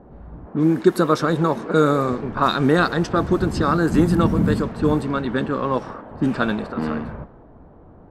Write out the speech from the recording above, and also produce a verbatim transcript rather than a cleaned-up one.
Nun gibt es ja wahrscheinlich noch äh, ein paar mehr Einsparpotenziale. Sehen Sie noch irgendwelche Optionen, die man eventuell auch noch ziehen kann in nächster Zeit?